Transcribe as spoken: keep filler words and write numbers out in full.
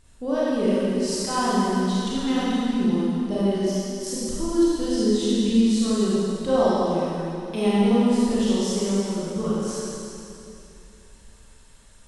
What if the sky managed to turn out to be one? That is, suppose business should be sort of dull there, and no special sales for the books.